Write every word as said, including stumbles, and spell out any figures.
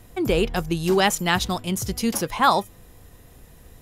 mandate of the U S National Institutes of Health